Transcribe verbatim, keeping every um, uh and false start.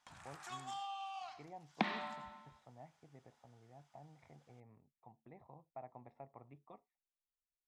Crean todos estos personajes de personalidad tan eh, complejos para conversar por Discord.